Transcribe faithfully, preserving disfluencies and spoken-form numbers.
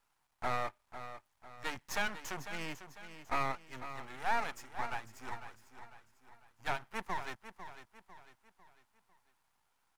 uh, uh, they tend to be, uh, in, in reality, when I deal with young people, they,